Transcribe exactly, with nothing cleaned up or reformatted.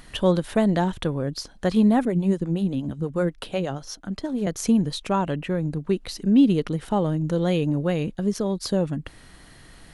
told a friend afterwards that he never knew the meaning of the word chaos until he had seen the strata during the weeks immediately following the laying away of his old servant.